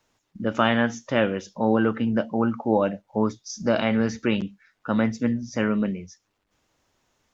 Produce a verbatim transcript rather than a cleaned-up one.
The Finance Terrace, overlooking the Old Quad, hosts the annual spring commencement ceremonies.